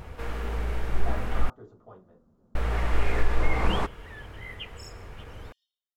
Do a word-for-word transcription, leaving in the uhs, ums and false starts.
Doctor's appointment.